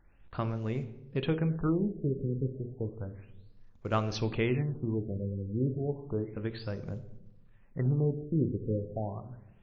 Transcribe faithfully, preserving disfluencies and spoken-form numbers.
Commonly, it took him three to accomplish this full thing, but on this occasion he was in an unusual state of excitement, and he made speed to go far.